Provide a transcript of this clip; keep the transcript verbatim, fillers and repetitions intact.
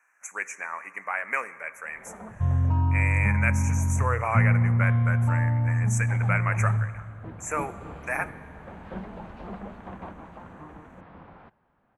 He's rich now. He can buy a million bed frames. And that's just the story of how I got a new bed bed frame, and it's sitting in the bed of my truck right now. So that